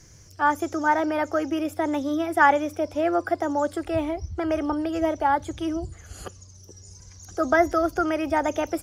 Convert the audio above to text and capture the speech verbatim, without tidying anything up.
आज से तुम्हारा मेरा कोई भी रिश्ता नहीं है। सारे रिश्ते थे वो ख़त्म हो चुके हैं। मैं मेरी मम्मी के घर पे आ चुकी हूँ। तो बस दोस्तों, मेरी ज़्यादा कैपेसिटी